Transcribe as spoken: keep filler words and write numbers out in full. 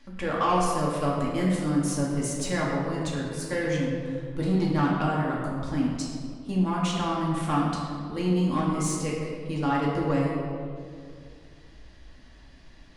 Victor also felt the influence of his terrible winter excursion, but he did not utter a complaint. He marched on in front, leaning on his stick. He lighted the way.